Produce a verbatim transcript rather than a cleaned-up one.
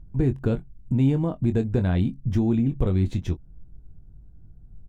അംബേദ്കർ നിയമ വിദഗ്ധനായി ജോലിയിൽ പ്രവേശിച്ചു.